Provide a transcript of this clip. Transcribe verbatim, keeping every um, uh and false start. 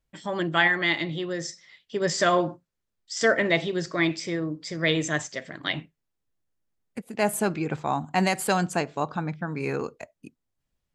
home environment, and he was he was so certain that he was going to to raise us differently. That's so beautiful, and that's so insightful coming from you.